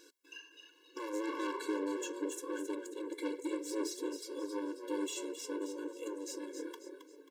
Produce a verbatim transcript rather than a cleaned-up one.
Archaeological findings indicate the existence of a glacial settlement in this area.